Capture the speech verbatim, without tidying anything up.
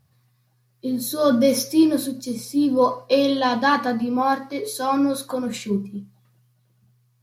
Il suo destino successivo e la data di morte sono sconosciuti.